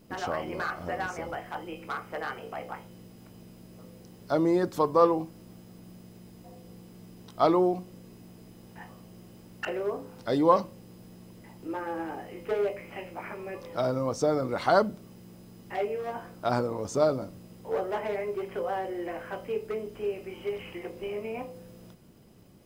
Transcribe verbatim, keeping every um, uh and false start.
أنا عيني مع السلامة، الله يخليك، مع السلامة، باي باي. أمية تفضلوا. ألو. ألو. أيوه. ما ازيك استاذ محمد؟ اهلا وسهلا. رحاب؟ ايوه اهلا وسهلا. والله عندي سؤال، خطيب بنتي بالجيش اللبناني